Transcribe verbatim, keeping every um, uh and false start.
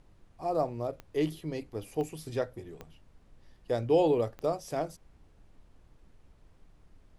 Adamlar ekmek ve sosu sıcak veriyorlar. Yani doğal olarak da sen